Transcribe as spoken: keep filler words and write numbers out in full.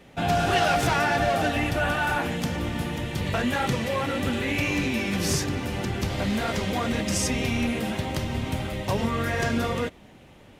Will I find a believer? Another one who believes, another one to deceive over and over.